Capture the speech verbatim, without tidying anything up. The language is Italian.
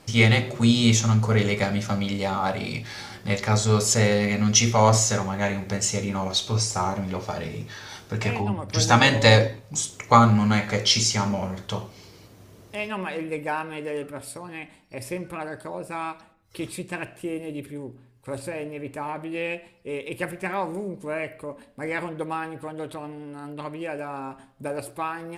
tiene qui sono ancora i legami familiari. Nel caso se non ci fossero, magari un pensierino a spostarmi lo farei, perché Eh no, co- ma quello... giustamente s- qua non è che ci sia molto. Eh no, ma il legame delle persone è sempre la cosa che ci trattiene di più. Questo è inevitabile e, e capiterà ovunque, ecco. Magari un domani quando torn- andrò via da- dalla Spagna